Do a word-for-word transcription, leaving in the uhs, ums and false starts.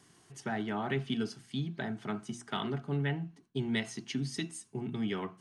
Zwei Jahre Philosophie beim Franziskanerkonvent in Massachusetts und New York.